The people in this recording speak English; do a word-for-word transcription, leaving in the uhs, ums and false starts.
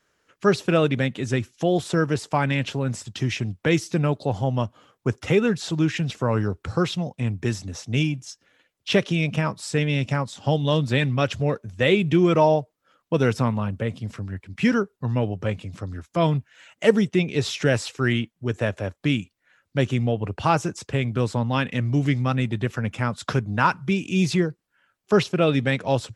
First Fidelity Bank is a full-service financial institution based in Oklahoma with tailored solutions for all your personal and business needs. Checking accounts, saving accounts, home loans, and much more. They do it all. Whether it's online banking from your computer or mobile banking from your phone, everything is stress-free with F F B. Making mobile deposits, paying bills online, and moving money to different accounts could not be easier. First Fidelity Bank also